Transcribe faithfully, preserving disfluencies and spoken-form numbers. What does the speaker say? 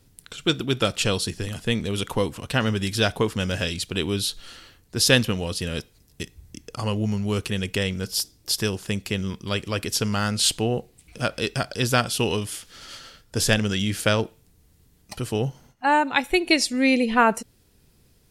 Because with with that Chelsea thing, I think there was a quote. I can't remember the exact quote from Emma Hayes, but it was the sentiment was, you know, it, it, I'm a woman working in a game that's still thinking like like it's a man's sport. Is that sort of the sentiment that you felt before? Um, I think it's really hard